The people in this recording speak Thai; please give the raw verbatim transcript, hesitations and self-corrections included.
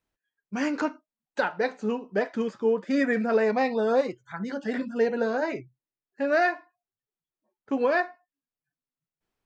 แม่งก็จัด back to back to school ที่ริมทะเลแม่งเลยสถานที่เขาใช้ริมทะเลไปเลยใช่ไหมถูกไหม